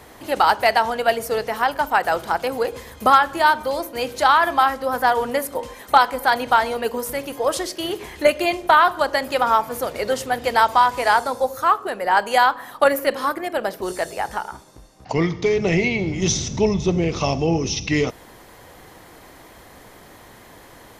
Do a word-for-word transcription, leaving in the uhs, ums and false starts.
के बाद पैदा होने वाली सूरत हाल का फायदा उठाते हुए भारतीय आबदोज ने चार मार्च दो हज़ार उन्नीस को पाकिस्तानी पानियों में घुसने की कोशिश की, लेकिन पाक वतन के महाफिजों ने दुश्मन के नापाक इरादों को खाक में मिला दिया और इससे भागने पर मजबूर कर दिया था। खुलते नहीं इस गुल्ज़ में खामोश के